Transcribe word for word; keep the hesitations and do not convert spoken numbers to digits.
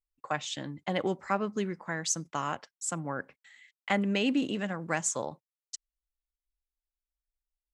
question, and it will probably require some thought, some work, and maybe even a wrestle